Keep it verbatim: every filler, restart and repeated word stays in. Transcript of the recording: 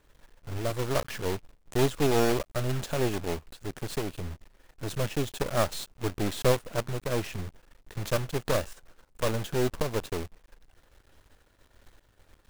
and love of luxury, these were all unintelligible to the Kosekin, as much as to us would be self-abnegation, contempt of death, voluntary poverty,